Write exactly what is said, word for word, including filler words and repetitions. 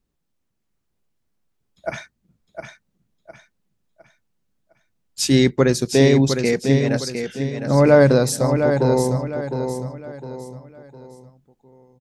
Sí, por eso te busqué primeras. No, la verdad, está un poco,